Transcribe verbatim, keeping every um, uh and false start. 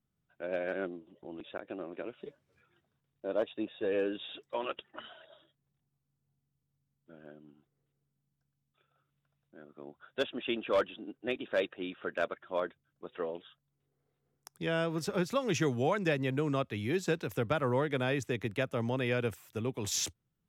Um, only second, I'll get it for you. It actually says on it. Um, there we go. This machine charges ninety-five p for debit card withdrawals. Yeah, well, as long as you're warned, then you know not to use it. If they're better organised, they could get their money out of the local